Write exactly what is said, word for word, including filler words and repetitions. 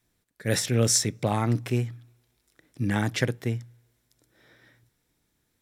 kreslil si plánky, náčrty.